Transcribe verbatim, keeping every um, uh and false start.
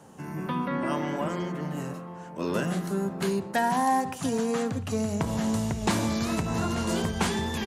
I'm wondering if we'll ever be back here again.